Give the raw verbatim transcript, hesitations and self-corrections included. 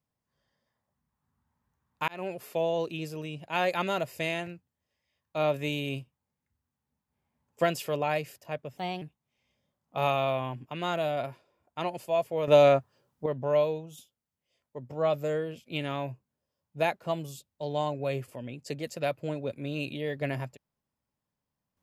I don't fall easily. I, I'm not a fan of the friends for life type of thing. Um, I'm not a, I don't fall for the, we're bros, we're brothers, you know. That comes a long way for me. To get to that point with me, you're going to have to